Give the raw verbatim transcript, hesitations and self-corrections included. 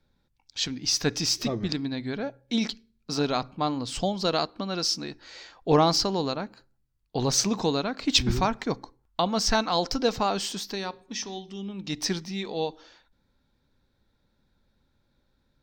Şimdi istatistik Tabii. bilimine göre ilk zarı atmanla son zarı atman arasında oransal olarak, olasılık olarak hiçbir Hı-hı. fark yok. Ama sen altı defa üst üste yapmış olduğunun getirdiği o